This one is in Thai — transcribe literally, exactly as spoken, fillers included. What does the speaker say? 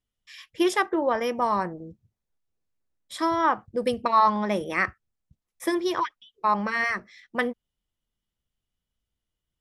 พี่ชอบดูวอลเลย์บอลชอบดูปิงปองอะไรอย่างเงี้ยซึ่งพี่อ่อนปิงปองมากมัน